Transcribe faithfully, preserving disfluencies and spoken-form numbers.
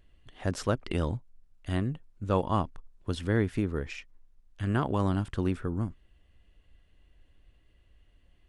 had slept ill, and, though up, was very feverish, and not well enough to leave her room.